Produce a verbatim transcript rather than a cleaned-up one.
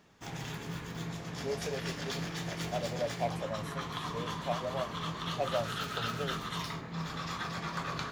Görsel efektleri arabalar parçalansın, işte kahraman kazansın, sonunda ölür.